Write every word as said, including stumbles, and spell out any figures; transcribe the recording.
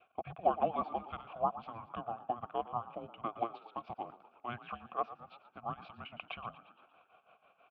The people are no less unfit for and serve government by the contrary fault that last specified, by extreme pessimists and ready submission to tyranny.